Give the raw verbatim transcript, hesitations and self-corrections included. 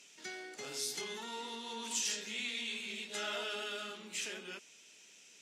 از دور شنیدم که